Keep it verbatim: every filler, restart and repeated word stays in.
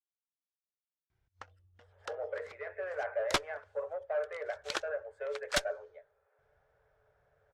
Como presidente de la Academia, formó parte de la Junta de Museos de Cataluña.